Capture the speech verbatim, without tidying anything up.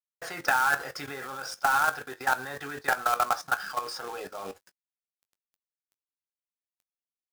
ei dad etifeddodd ystad y buddiannau diwydiannol a masnachol sylweddol.